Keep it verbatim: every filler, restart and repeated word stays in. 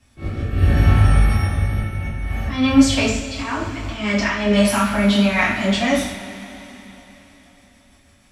My name is Tracy Chow, and I am a software engineer at Pinterest.